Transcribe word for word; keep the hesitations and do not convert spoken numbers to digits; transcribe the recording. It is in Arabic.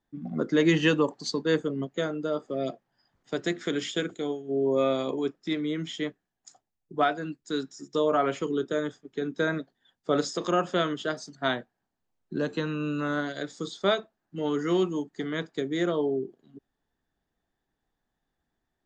ما تلاقيش جدوى اقتصادية في المكان ده، ف... فتقفل الشركة و... والتيم يمشي، وبعدين تدور على شغل تاني في مكان تاني، فالاستقرار فيها مش أحسن حاجة. لكن الفوسفات موجود وبكميات كبيرة و...